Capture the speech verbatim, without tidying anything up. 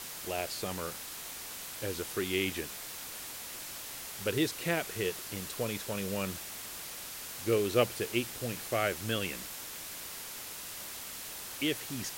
last summer as a free agent. But his cap hit in twenty twenty-one goes up to eight point five million dollars. If he's